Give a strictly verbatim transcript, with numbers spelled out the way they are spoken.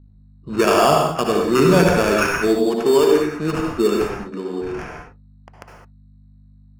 Ja, aber jener Gleichstrommotor ist nicht bürstenlos.